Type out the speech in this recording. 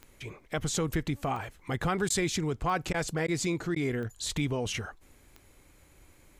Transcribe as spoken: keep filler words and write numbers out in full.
Episode fifty-five, my conversation with Podcast Magazine creator Steve Olsher.